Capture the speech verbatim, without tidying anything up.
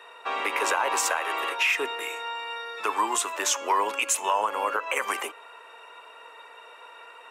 Because I decided that it should be. The rules of this world, its law and order, everything.